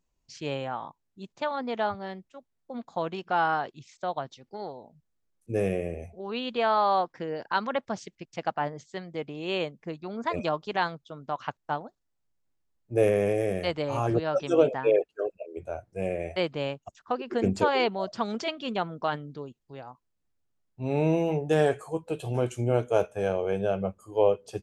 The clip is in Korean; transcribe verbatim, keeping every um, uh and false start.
시예요. 이태원이랑은 조금 거리가 있어가지고 네. 오히려 그 아모레퍼시픽 제가 말씀드린 그 네. 용산역이랑 좀 더 가까운 네. 네네 아, 용산역은 구역입니다. 네, 기억납니다. 네. 네네 거기 그 근처에 뭐 근처군요. 정쟁기념관도 있고요. 음, 네, 그것도 정말 중요할 것 같아요. 왜냐하면 그거 제